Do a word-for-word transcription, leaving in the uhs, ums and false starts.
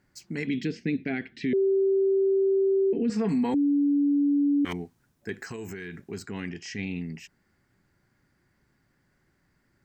maybe just think back to what was the moment that COVID was going to change